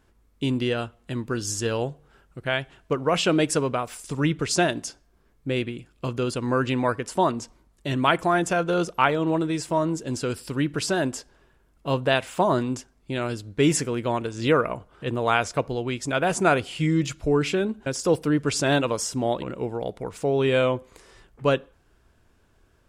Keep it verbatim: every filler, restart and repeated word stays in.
India, and Brazil, okay? But Russia makes up about three percent maybe of those emerging markets funds. And my clients have those. I own one of these funds. And so three percent of that fund, you know, has basically gone to zero in the last couple of weeks. Now, that's not a huge portion. That's still three percent of a small overall portfolio. But